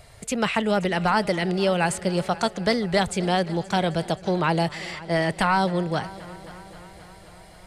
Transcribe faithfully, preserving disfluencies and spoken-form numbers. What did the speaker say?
يتم حلها بالأبعاد الأمنية والعسكرية فقط، بل باعتماد مقاربة تقوم على تعاون و